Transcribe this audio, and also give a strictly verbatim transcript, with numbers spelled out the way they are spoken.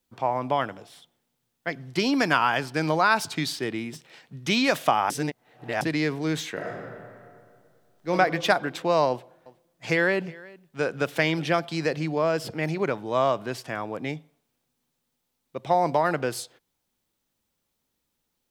Paul and Barnabas. Right? Demonized in the last two cities, deified in the city of Lystra. Going back to chapter twelve, Herod, the, the fame junkie that he was, man, he would have loved this town, wouldn't he? But Paul and Barnabas